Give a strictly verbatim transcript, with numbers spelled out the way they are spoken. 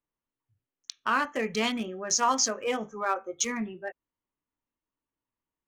Arthur Denny was also ill throughout the journey but